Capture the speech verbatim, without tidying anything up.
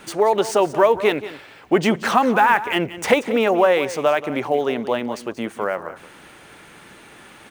This world is so broken. Would you come back and take me away so that I can be holy and blameless with you forever?